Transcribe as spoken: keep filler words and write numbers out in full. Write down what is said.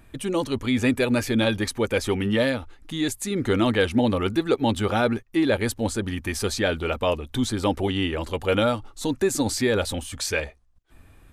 est une entreprise internationale d'exploitation minière qui estime qu'un engagement dans le développement durable et la responsabilité sociale de la part de tous ses employés et entrepreneurs sont essentiels à son succès.